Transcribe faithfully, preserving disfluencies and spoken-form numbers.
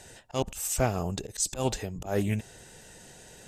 helped found expelled him by un